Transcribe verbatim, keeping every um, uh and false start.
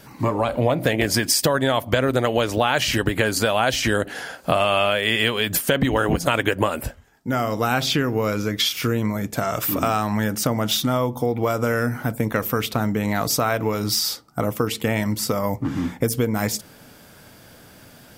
But right, one thing is it's starting off better than it was last year because uh, last year uh, it, it, February was not a good month. No, last year was extremely tough. Mm-hmm. Um, we had so much snow, cold weather. I think our first time being outside was at our first game, so mm-hmm. it's been nice.